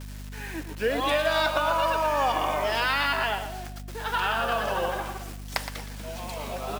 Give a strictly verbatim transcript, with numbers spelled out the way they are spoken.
Drink it up! Oh. Yeah! I don't know.